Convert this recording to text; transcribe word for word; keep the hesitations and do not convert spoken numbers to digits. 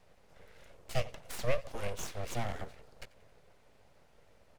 Take three ways reserve.